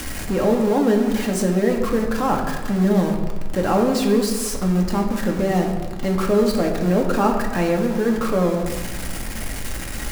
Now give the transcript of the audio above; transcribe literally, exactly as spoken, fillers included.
The old woman has a very queer cock, I know, that always roosts on the top of her bed, and crows like no cock I ever heard crow.